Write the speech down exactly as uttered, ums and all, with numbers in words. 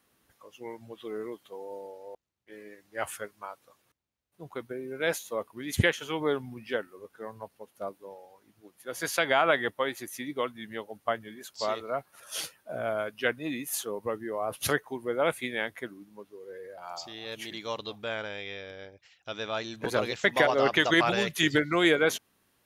ecco, sul motore rotto e mi ha fermato. Dunque per il resto, ecco, mi dispiace solo per il Mugello perché non ho portato i punti. La stessa gara che poi, se ti ricordi, il mio compagno di squadra, sì. eh, Gianni Rizzo, proprio a tre curve dalla fine, anche lui il motore a sì, e mi ricordo bene che aveva il motore, esatto, che fumava da, perché da quei parecchio, punti sì. per noi adesso